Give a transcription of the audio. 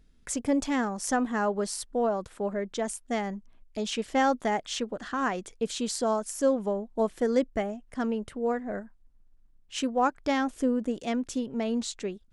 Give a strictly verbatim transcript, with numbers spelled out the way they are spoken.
Lexington Town somehow was spoiled for her just then, and she felt that she would hide if she saw Silvio or Felipe coming toward her. She walked down through the empty main street,